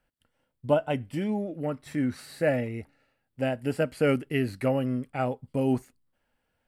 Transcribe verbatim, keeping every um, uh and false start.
But I do want to say that this episode is going out both